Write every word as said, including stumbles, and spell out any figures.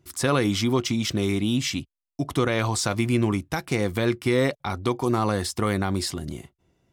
v celej živočíšnej ríši, u ktorého sa vyvinuli také veľké a dokonalé stroje na myslenie.